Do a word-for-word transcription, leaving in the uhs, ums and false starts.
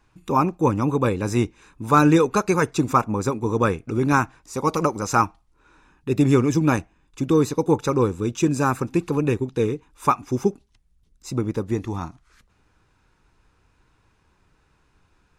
toán của nhóm G bảy là gì và liệu các kế hoạch trừng phạt mở rộng của G bảy đối với Nga sẽ có tác động ra sao? Để tìm hiểu nội dung này, chúng tôi sẽ có cuộc trao đổi với chuyên gia phân tích các vấn đề quốc tế Phạm Phú Phúc. Xin mời biên tập viên Thu Hà.